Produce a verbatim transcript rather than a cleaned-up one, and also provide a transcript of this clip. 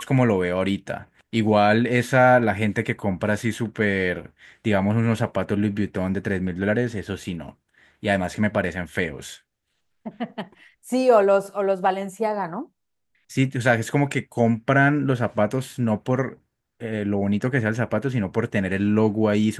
es como lo veo ahorita. Igual esa, la gente que compra así súper, digamos, unos zapatos Louis Vuitton de tres mil dólares, eso sí no. Y además que me parecen feos. Sí, o los, o los Balenciaga, ¿no? Sí, o sea, es como que compran los zapatos no por eh, lo bonito que sea el zapato, sino por tener el logo ahí